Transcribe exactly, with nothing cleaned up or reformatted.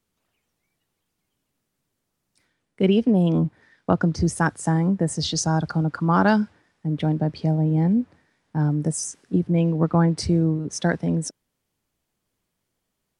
Good evening. Welcome to Satsang. This is Shisada Kono-Kamada. I'm joined by Piela Yin. Um, this evening, we're going to start things